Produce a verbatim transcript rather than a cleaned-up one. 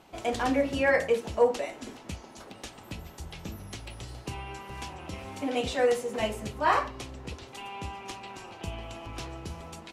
And under here is open. I'm going to make sure this is nice and flat.